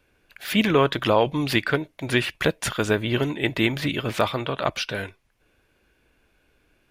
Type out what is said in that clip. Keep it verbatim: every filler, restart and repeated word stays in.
Viele Leute glauben, sie könnten sich Plätze reservieren, indem sie ihre Sachen dort abstellen.